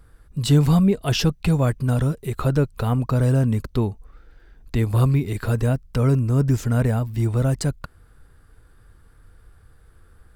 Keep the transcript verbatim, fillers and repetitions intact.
जेव्हा मी अशक्य वाटणारं एखादं काम करायला निघतो तेव्हा मी एखाद्या तळ न दिसणाऱ्या विवराच्या